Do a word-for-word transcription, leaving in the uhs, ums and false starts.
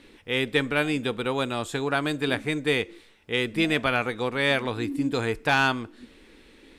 eh, tempranito, pero bueno, seguramente la gente eh, tiene para recorrer los distintos stands.